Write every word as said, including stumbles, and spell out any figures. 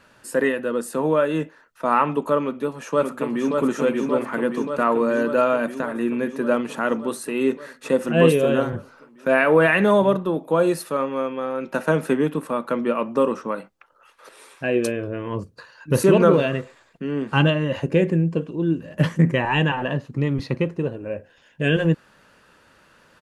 السريع ده، بس هو ايه، فعنده كرم الضيافة شوية، فكان بيقوم كل شوية يجيب لهم حاجات وبتاع، وده يفتح لي النت ده مش عارف بص ايه، شايف البوست ايوه ده. ايوه. ف ويعني هو برضه كويس، فما ما انت فاهم في بيته، فكان بيقدره شوية. ايوه ايوه فاهم قصدك. بس برضه سيبنا. يعني امم. انا حكايه ان انت بتقول جعانه على ألف جنيه، مش حكايه كده، خلي بالك. يعني انا